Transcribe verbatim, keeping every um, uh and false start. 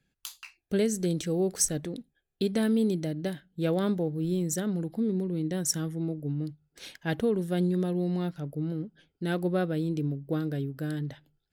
Pulezidenti owookusatu Idi Amin Dada yawamba obuyinza mu lukumi mu lwenda nsanvu mu gumu ate oluvannyuma lw'omwaka gumu n'agoba abayindi mu ggwanga Uganda.